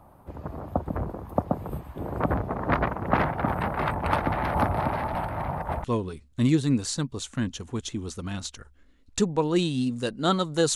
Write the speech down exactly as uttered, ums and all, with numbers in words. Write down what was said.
Slowly, and using the simplest French of which he was the master, to believe that none of this